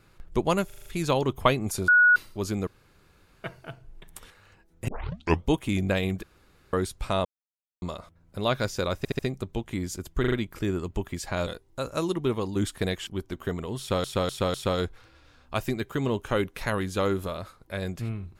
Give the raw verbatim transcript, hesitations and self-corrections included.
But one of his old acquaintances was in the a bookie named Rose Palmer. And like I said, I th- think the bookies, it's pretty clear that the bookies have a, a little bit of a loose connection with the criminals. So, so, so, so I think the criminal code carries over, and mm.